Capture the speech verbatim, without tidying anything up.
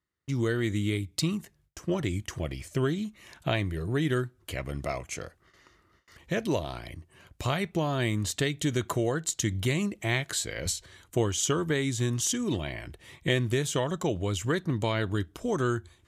February the eighteenth, twenty twenty-three. I'm your reader, Kevin Boucher. Headline: Pipelines take to the courts to gain access for surveys in Siouxland. And this article was written by reporter